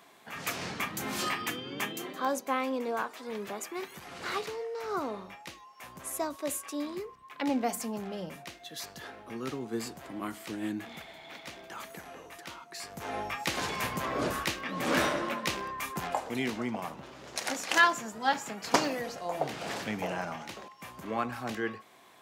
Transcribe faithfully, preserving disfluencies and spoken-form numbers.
How's buying a new outfit an investment? I don't know. Self-esteem? I'm investing in me. Just a little visit from our friend, Doctor Botox. We need a remodel. This house is less than two years old. Maybe an add-on. one hundred